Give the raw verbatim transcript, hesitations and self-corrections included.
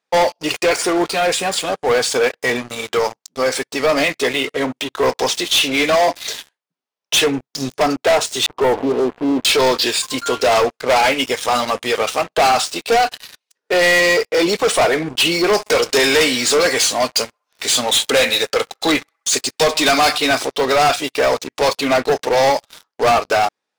il terzo e ultima destinazione può essere El Nido, dove effettivamente lì è un piccolo posticino, c'è un, un fantastico birrificio gestito da ucraini che fanno una birra fantastica, e, e lì puoi fare un giro per delle isole che sono, che sono splendide, per cui se ti porti la macchina fotografica o ti porti una GoPro, guarda,